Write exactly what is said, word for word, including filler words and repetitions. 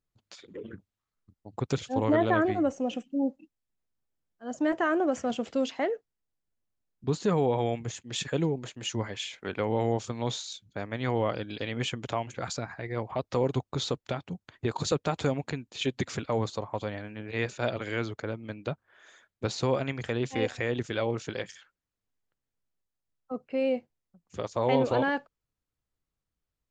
من كتر انا الفراغ اللي سمعت انا عنه فيه. بس ما شفتوش. انا سمعت عنه بس ما شفتوش. حلو. بصي، هو هو مش مش حلو ومش مش وحش، اللي هو هو في النص، فاهماني؟ هو الانيميشن بتاعه مش احسن حاجه، وحتى برضه القصه بتاعته، هي القصه بتاعته هي ممكن تشدك في الاول صراحه، يعني ان هي فيها الغاز وكلام من ده. بس هو انمي خيالي في ايوه. خيالي في الاول وفي الاخر. اوكي. ف- فهو حلو. فهو انا